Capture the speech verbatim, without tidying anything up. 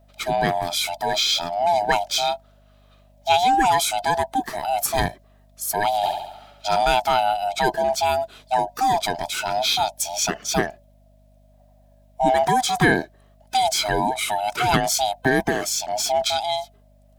却背后许多神秘未知。也因为有许多的不可预测，所以人类对于宇宙空间有各种的诠释及想象。我们都知道，地球属于太阳系八大行星之一，